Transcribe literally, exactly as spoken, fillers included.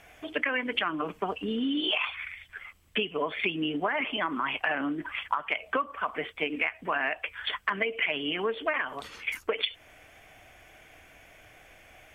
to go in the jungle. I thought, yes, people will see me working on my own. I'll get good publicity and get work, and they pay you as well, which